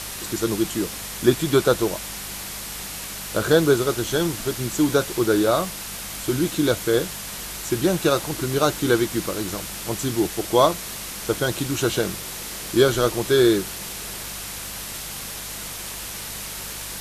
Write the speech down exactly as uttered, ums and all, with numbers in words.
parce que sa nourriture, l'étude de ta Torah. La reine Bezrat Hashem, vous faites une Seudat Odaya, celui qui l'a fait, c'est bien qu'il raconte le miracle qu'il a vécu, par exemple, en Tzibour. Pourquoi? Ça fait un Kiddush Hashem. Hier, j'ai raconté